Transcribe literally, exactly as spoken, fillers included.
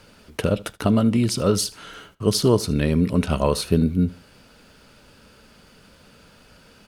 hat, kann man dies als Ressource nehmen und herausfinden,